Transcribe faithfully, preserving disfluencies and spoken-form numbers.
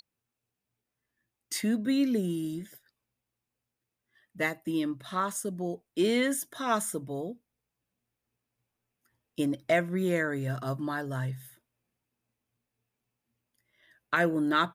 to believe that the impossible is possible in every area of my life. I will not